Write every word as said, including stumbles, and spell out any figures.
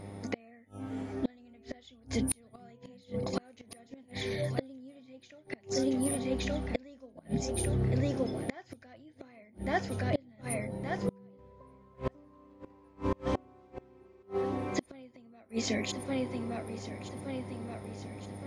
there, learning an obsession with digital allocation cloud your judgment, letting you to take shortcuts, letting you to take shortcuts, illegal ones, take shortcuts, illegal ones. That's what got you fired. That's what got you fired. That's what got you. The funny thing about research. The funny thing about research. The funny thing about research. The